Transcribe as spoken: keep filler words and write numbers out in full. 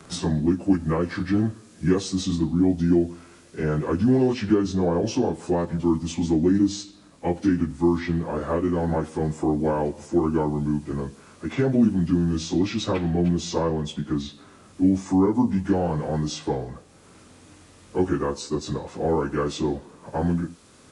some liquid nitrogen. Yes, this is the real deal. And I do want to let you guys know I also have Flappy Bird. This was the latest updated version. I had it on my phone for a while before it got removed, and I, I can't believe I'm doing this, so let's just have a moment of silence because it will forever be gone on this phone. Okay, that's that's enough. Alright guys, so I'm gonna